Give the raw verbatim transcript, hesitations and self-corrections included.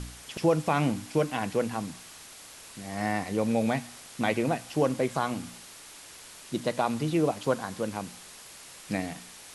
ชวนฟังชวนอ่านชวนทำนะโยมงงไหมหมายถึงว่าชวนไปฟังกิจกรรมที่ชื่อว่าชวนอ่านชวนทำนะ